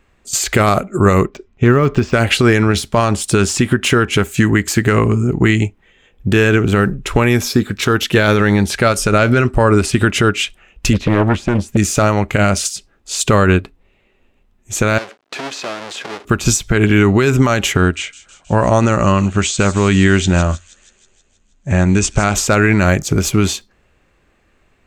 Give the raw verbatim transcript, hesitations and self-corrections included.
Scott wrote. He wrote this actually in response to Secret Church a few weeks ago that we did. It was our twentieth Secret Church gathering, and Scott said, I've been a part of the Secret Church teaching ever since these simulcasts started. He said, I have two sons who have participated either with my church or on their own for several years now. And this past Saturday night, so this was